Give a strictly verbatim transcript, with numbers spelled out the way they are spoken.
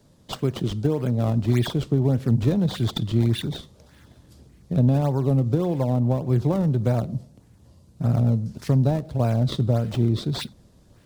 which is building on Jesus. We went from Genesis to Jesus, and now we're going to build on what we've learned about uh, from that class about Jesus.